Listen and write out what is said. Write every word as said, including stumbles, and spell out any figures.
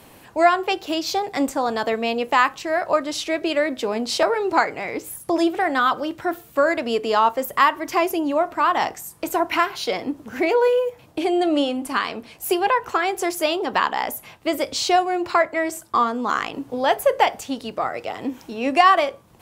We're on vacation until another manufacturer or distributor joins Showroom Partners. Believe it or not, we prefer to be at the office advertising your products. It's our passion. Really? In the meantime, see what our clients are saying about us. Visit Showroom Partners online. Let's hit that tiki bar again. You got it.